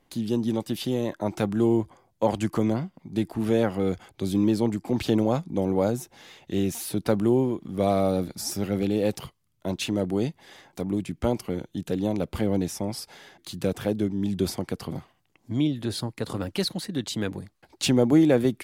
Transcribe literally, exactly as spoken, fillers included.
qui vient d'identifier un tableau hors du commun, découvert euh, dans une maison du Compiègnois, dans l'Oise. Et ce tableau va se révéler être un Cimabue, tableau du peintre italien de la pré-Renaissance qui daterait de mille deux cent quatre-vingts. mille deux cent quatre-vingts. Qu'est-ce qu'on sait de Cimabue ? Cimabue, il a vécu